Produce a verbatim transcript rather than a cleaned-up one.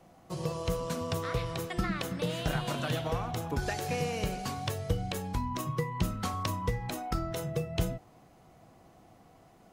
Tenane. Ora percaya apa? Buktekke.